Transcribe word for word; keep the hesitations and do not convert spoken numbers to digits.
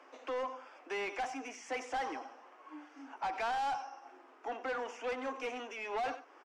de casi dieciséis años. Acá cumplen un sueño que es individual.